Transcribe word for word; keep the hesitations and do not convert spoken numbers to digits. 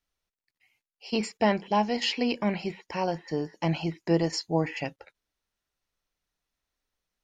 He spent lavishly on his palaces and his Buddhist worship.